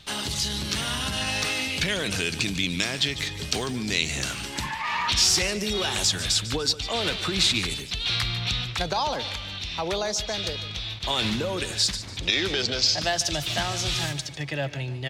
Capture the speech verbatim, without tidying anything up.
Parenthood can be magic or mayhem. Sandy Lazarus was unappreciated. A dollar. How will I spend it? Unnoticed. Do your business. I've asked him a thousand times to pick it up and he never